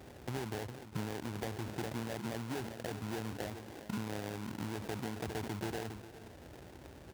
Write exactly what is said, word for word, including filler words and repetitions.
wybór i zdarzy, która jest objęta, jest objęta procedurą